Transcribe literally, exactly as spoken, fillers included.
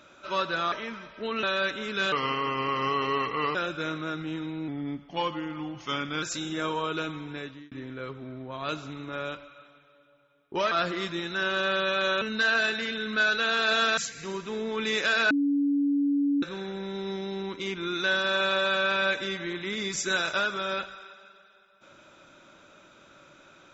قد إذ قلنا إلى آدم من قبل فنسي ولم نجد له عزما وعهدنا للملائكة اسجدوا لآدم إلا إبليس أبى